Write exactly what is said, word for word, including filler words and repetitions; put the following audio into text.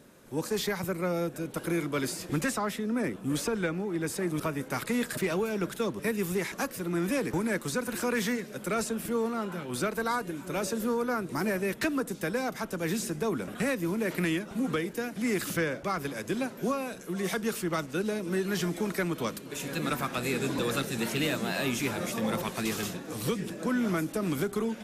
وقتاش يحضر التقرير البالستي؟ من تسعة وعشرين مايو يسلم الى السيد قاضي التحقيق في اوائل اكتوبر. هذه فضيحه. اكثر من ذلك هناك وزاره الخارجيه تراسل في هولندا، وزاره العدل تراسل في هولندا، معناها هذه قمه التلاعب حتى باجهزه الدوله. هذه هناك نيه مبيته لاخفاء بعض الادله، واللي يحب يخفي بعض الادله ما ينجم يكون كان متواطئ. باش يتم رفع قضيه ضد وزاره الداخليه، ما اي جهه باش يتم رفع قضيه ضد ضد كل من تم ذكره